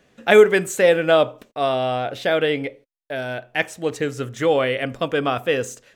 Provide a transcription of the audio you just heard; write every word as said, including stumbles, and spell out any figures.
I would have been standing up, uh, shouting uh, expletives of joy and pumping my fist